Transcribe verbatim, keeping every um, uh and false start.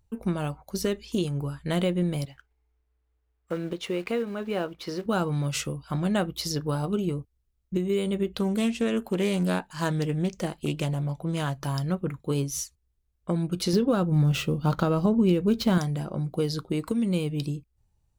kumara kukuza ebihingwa nari ebimera. Omu bicweka ebimwe bya bukizi bwa bumosho hamwe na bukizi bwa buryo bibaire nibitunga enshuro erikurenga aha milimita igana makumi ataano buri kwezi. Omu bukizi bwa bumosho hakabaho obwire bw'ekyanda omu kwezi kwa ikumi n'ebiri